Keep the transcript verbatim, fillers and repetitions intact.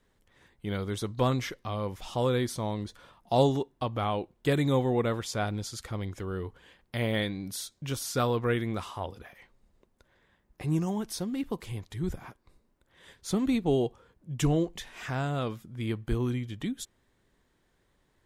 You know, there's a bunch of holiday songs all about getting over whatever sadness is coming through and just celebrating the holiday. And you know what? Some people can't do that. Some people don't have the ability to do so.